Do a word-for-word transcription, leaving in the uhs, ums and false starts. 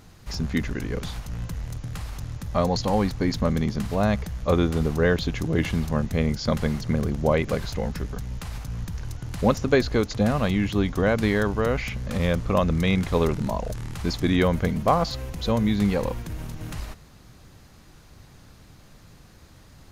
in future videos. I almost always base my minis in black, other than the rare situations where I'm painting something that's mainly white like a Stormtrooper. Once the base coat's down, I usually grab the airbrush and put on the main color of the model. This video I'm painting Bossk, so I'm using yellow.